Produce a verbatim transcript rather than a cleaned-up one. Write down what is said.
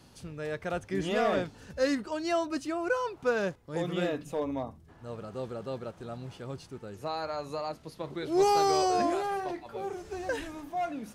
No ja karatkę już nie. miałem. Ej, o nie, on będzie miał rampę. Oj, o nie, co on ma? Dobra, dobra, dobra, ty lamusie, chodź tutaj. Zaraz, zaraz posmakujesz wow, mocnego lekarstwa. Kurde, jak mnie wywalił.